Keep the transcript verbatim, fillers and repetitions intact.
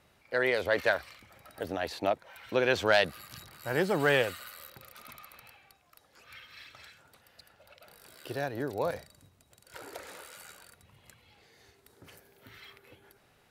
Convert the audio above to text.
There he is, right there. There's a nice snook. Look at this red. That is a red. Get out of your way.